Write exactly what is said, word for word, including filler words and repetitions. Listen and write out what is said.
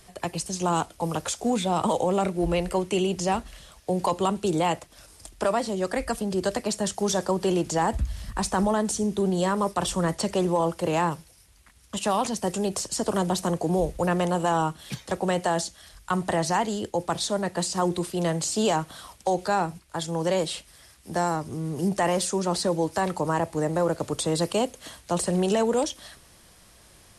aquesta és la, com l'excusa o, o l'argument que utilitza un cop l'han pillat. Però vaja, jo crec que fins i tot aquesta excusa que ha utilitzat està molt en sintonia amb el personatge que ell vol crear. Això als Estats Units s'ha tornat bastant comú, una mena de, entre cometes, empresari o persona que s'autofinancia o que es nodreix d'interessos al seu voltant, com ara podem veure que potser és aquest, dels cent mil euros,